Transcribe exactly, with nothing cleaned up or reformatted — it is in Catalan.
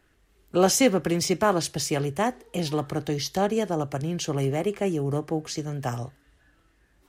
La seva principal especialitat és la protohistòria de la península Ibèrica i Europa occidental.